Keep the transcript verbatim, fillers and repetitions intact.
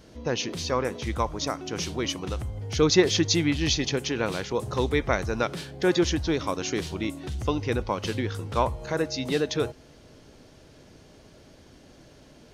但是销量居高不下，这是为什么呢？首先是基于日系车质量来说，口碑摆在那儿，这就是最好的说服力。丰田的保值率很高，开了几年的车